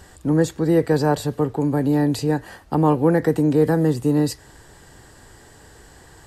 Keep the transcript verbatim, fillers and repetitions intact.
Només podia casar-se per conveniència amb alguna que tinguera més diners.